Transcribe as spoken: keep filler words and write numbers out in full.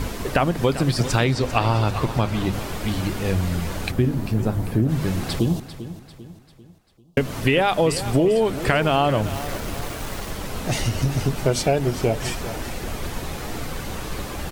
damit wollte sie mich so zeigen, so, ah, guck mal, wie, wie ähm, gebildet in Sachen Film sind. Twin, Twin, Twin, Twin, Twin. Wer aus wo? Keine Ahnung. Wahrscheinlich, ja.